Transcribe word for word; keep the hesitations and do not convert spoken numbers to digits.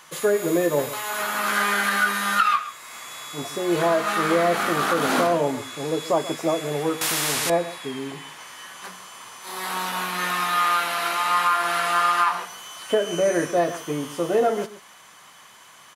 straight in the middle and see how it's reacting to the foam. It looks like it's not going to work for the attack speed. It's cutting better at that speed. So then I'm just